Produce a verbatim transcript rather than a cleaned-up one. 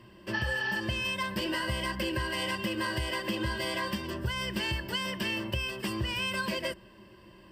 Primavera, primavera, primavera, primavera.